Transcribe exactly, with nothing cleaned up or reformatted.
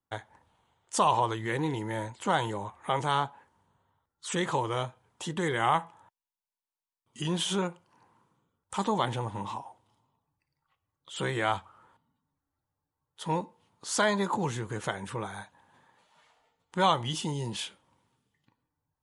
造好的园林里面转悠，让他随口的提对联、吟诗，他都完成得很好。所以啊，从三爷这个故事就可以反映出来，不要迷信运势，